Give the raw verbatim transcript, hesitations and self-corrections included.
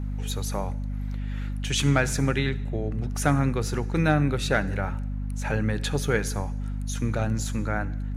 주옵소서. 주신 말씀을 읽고 묵상한 것으로 끝나는 것이 아니라 삶의 처소에서 순간순간